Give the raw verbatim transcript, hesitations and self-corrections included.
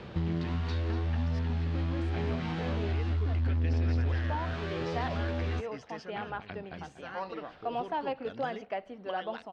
trente et un mars deux mille vingt et un. Commençons avec le taux indicatif de la Banque centrale.